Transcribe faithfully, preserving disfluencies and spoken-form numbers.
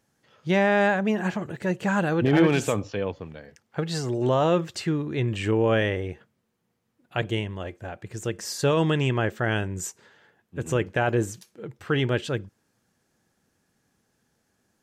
Yeah, I mean, I don't. God, I would maybe I would when just, it's on sale someday. I would just love to enjoy a game like that because, like, so many of my friends, it's mm-hmm. like that is pretty much like